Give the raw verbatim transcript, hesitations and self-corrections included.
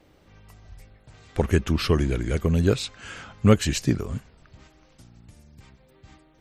Porque tu solidaridad con ellas no ha existido, ¿eh?